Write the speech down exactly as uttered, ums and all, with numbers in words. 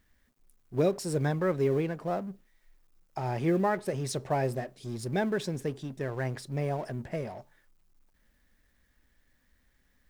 Wilkes is a member of the Arena Club. Uh, he remarks that he's surprised that he's a member since they keep their ranks male and pale.